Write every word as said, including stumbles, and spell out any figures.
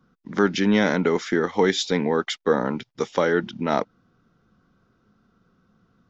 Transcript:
Virginia and Ophir hoisting works burned; the fire did not